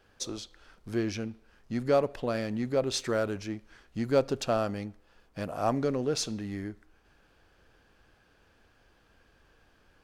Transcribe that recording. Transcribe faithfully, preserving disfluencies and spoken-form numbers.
vision, you've got a plan, you've got a strategy, you've got the timing, and I'm going to listen to you.